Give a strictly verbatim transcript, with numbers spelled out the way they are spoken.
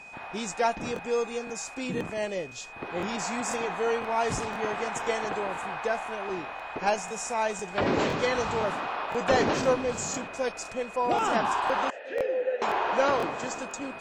He's got the ability and the speed advantage, and he's using it very wisely here against Ganondorf, who definitely has the size advantage. And Ganondorf with that German suplex pinfall attempts. No, just a two